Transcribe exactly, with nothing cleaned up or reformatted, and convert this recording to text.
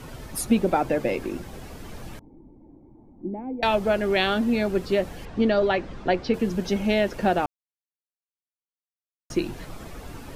speak about their baby. Now y'all run around here with your, you know, like like chickens with your heads cut off. Teeth.